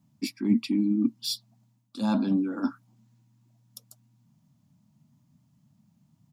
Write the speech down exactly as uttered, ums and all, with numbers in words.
straight to Stavanger.